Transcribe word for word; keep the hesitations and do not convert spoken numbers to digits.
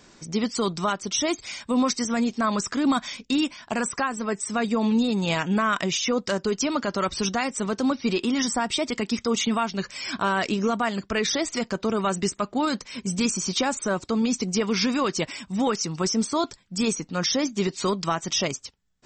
девятьсот двадцать шесть. Вы можете звонить нам из Крыма и рассказывать свое мнение на счет той темы, которая обсуждается в этом эфире, или же сообщать о каких-то очень важных а, и глобальных происшествиях, которые вас беспокоят здесь и сейчас, в том месте, где вы живете. восемь восемьсот десять ноль шесть девятьсот двадцать шесть.